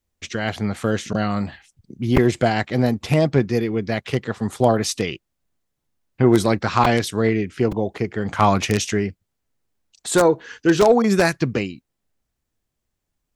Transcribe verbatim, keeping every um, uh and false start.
drafted in the first round years back. And then Tampa did it with that kicker from Florida State, who was like the highest rated field goal kicker in college history. So there's always that debate.